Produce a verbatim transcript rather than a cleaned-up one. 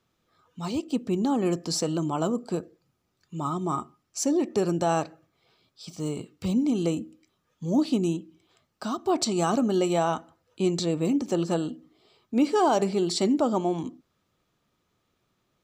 மயக்கி பின்னால் எடுத்து செல்லும் அளவுக்கு மாமா சிலிட்டிருந்தார். இது பெண் இல்லை, மோகினி, காப்பாற்ற யாரும் இல்லையா என்று வேண்டுதல்கள். மிக அருகில் செண்பகமும்